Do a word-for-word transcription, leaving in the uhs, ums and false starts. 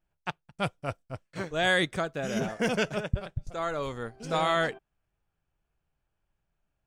Larry, cut that out. Start over. Start.